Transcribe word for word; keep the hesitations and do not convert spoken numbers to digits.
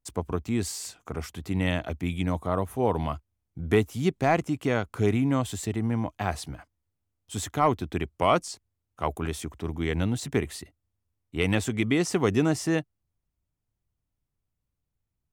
paprotys kraštutinė apeiginio karo forma, bet ji perteikia karinio susirėmimo esmę. Susikauti turi pats, kaukolės juk turguje nenusipirksi. Jei nesugebėsi, vadinasi,